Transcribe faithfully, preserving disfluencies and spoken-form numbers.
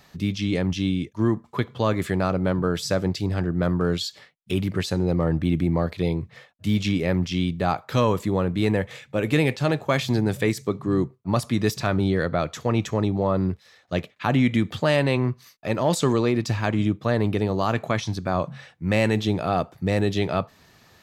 D G M G group. Quick plug, if you're not a member, seventeen hundred members, eighty percent of them are in B two B marketing, D G M G dot co if you want to be in there. But getting a ton of questions in the Facebook group, must be this time of year, about twenty twenty-one. Like, how do you do planning? And also related to how do you do planning, getting a lot of questions about managing up, managing up.